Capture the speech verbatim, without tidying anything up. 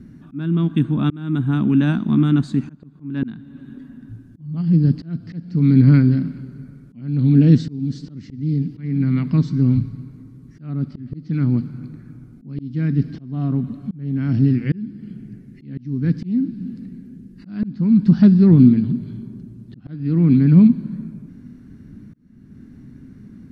ما الموقف أمام هؤلاء وما نصيحتكم لنا؟ والله إذا تأكدتم من هذا وأنهم ليسوا مسترشدين وإنما قصدهم إثارة الفتنة وإيجاد التضارب بين أهل العلم في أجوبتهم فأنتم تحذرون منهم تحذرون منهم